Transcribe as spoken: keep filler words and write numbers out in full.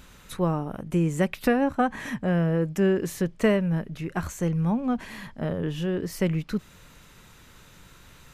soit des acteurs euh, de ce thème du harcèlement. Euh, je salue toutes